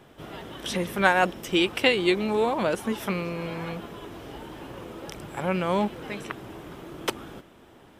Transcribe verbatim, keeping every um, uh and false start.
Wahrscheinlich von einer Theke irgendwo, weiß nicht, von... I don't know.